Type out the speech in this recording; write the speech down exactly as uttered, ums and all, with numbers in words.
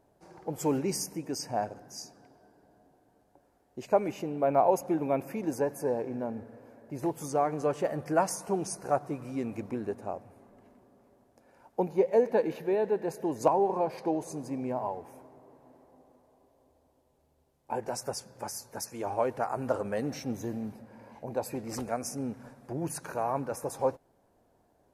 und so listiges Herz. Ich kann mich in meiner Ausbildung an viele Sätze erinnern, die sozusagen solche Entlastungsstrategien gebildet haben. Und je älter ich werde, desto saurer stoßen sie mir auf. All das, das was, dass wir heute andere Menschen sind und dass wir diesen ganzen Bußkram, dass das heute